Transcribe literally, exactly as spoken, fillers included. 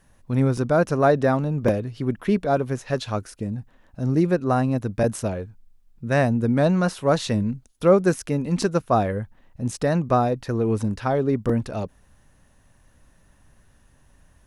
When he was about to lie down in bed, he would creep out of his hedgehog skin and leave it lying at the bedside. Then the men must rush in, throw the skin into the fire, and stand by till it was entirely burnt up.